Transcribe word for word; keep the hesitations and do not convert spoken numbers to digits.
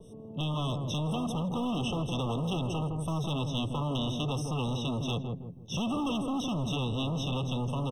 另外，警方从公寓收集的文件中发现了几封米西的私人信件，其中的一封信件引起了警方的